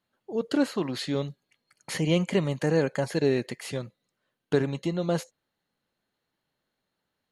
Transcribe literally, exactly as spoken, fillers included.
Otra solución sería incrementar el alcance de detección, permitiendo más